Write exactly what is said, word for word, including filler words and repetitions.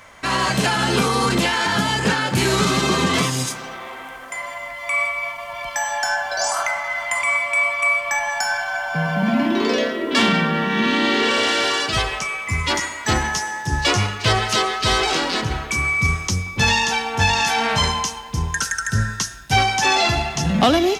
Catalunya Ràdio. Hola amics,